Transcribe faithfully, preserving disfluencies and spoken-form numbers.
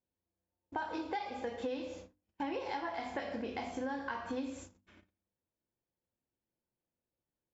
But if that is the case, can we ever expect to be excellent artists?